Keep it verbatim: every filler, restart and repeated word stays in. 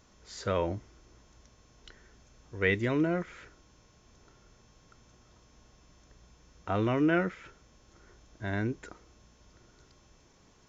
So radial nerve, ulnar nerve, and